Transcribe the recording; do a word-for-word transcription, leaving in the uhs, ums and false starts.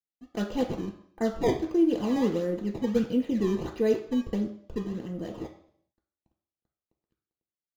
spaghetti are practically the only words which have been introduced straight from Prince Pidgin English.